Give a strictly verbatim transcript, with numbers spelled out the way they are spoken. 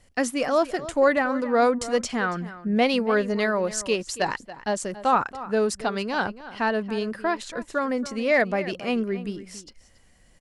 As the elephant tore down the road to the town, many were the narrow escapes that, as I thought, those coming up had of being crushed or thrown into the air by the angry beast.